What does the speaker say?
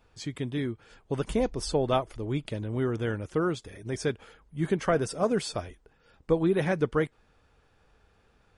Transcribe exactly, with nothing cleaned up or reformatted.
you can do. Well, the camp was sold out for the weekend, and we were there on a Thursday. And they said, you can try this other site. But we'd have had to break